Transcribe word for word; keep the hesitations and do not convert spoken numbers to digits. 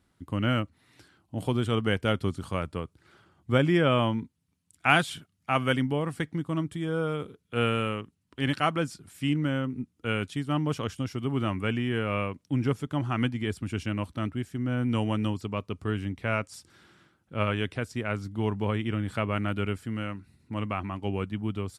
میکنه اون خودش حالا بهتر توضیح خواهد داد. ولی اش اولین بار فکر میکنم توی یعنی قبل از فیلم چیز من باش آشنا شده بودم، ولی اونجا فکر کنم همه دیگه اسمشو شناختن. توی فیلم No One Knows About the Persian Cats یا کسی از گربه‌های ایرانی خبر نداره، فیلم مال بهمن قبادی بود و